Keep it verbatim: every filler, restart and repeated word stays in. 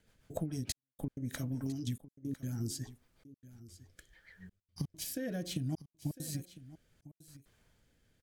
okuleeta kulabika bulungi kulabika nze. Mu kiseera kino